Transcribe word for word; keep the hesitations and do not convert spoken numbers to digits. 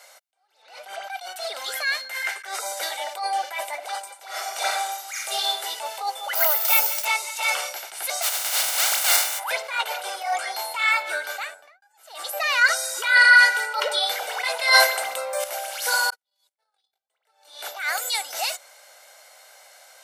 다음 요리는